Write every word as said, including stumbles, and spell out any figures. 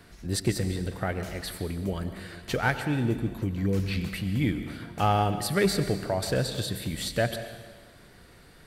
In this case, I'm using the Kraken X forty-one to actually liquid cool your G P U. Um, it's a very simple process, just a few steps.